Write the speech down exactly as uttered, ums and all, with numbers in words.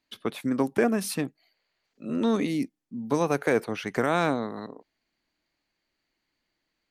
против Мидл Теннесси. Ну и была такая тоже игра.